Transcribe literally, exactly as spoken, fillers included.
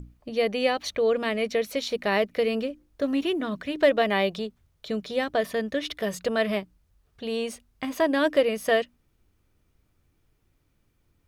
यदि आप store manager से शिकायत करेंगे तो मेरी नौकरी पर बन आएगी क्योंकि आप असंतुष्ट कस्टमर हैं। प्लीज़ ऐसा न करें, सर।